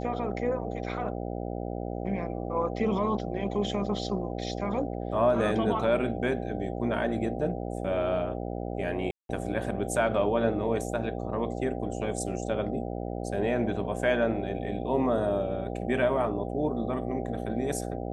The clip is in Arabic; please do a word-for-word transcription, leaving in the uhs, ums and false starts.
تشتغل كده ممكن يتحرق. يعني المواتير غلط إن هي كل شوية تفصل وتشتغل. اه لان طبعا تيار البدء بيكون عالي جدا، ف يعني انت في الاخر بتساعده اولا ان هو يستهلك كهرباء كتير كل شويه يفصل ويشتغل دي. ثانيا بتبقى فعلا ال- القومه كبيره قوي على الموتور لدرجه انه ممكن يخليه يسخن.